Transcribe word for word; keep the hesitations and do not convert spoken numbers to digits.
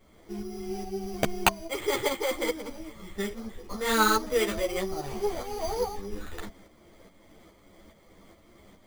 No, I'm doing a video.